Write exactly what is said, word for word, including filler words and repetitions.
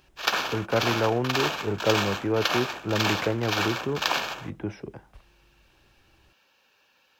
Elkarri lagunduz, elkar motibatuz lan bikainak burutu dituzue.